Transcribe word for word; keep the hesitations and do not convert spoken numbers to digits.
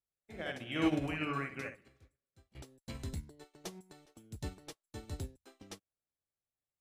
and you will regret it.